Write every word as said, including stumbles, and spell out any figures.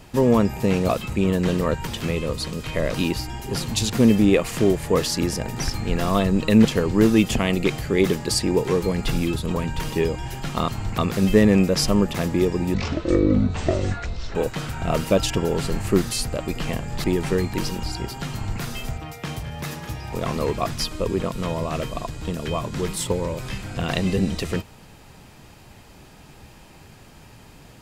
Number one thing about being in the north of tomatoes and carrot east is just going to be a full four seasons, you know, and in winter really trying to get creative to see what we're going to use and when to do. Um, um, and then in the summertime be able to use uh, vegetables and fruits that we can. Be a very decent season. We all know about, but we don't know a lot about, you know, wildwood sorrel uh, and then different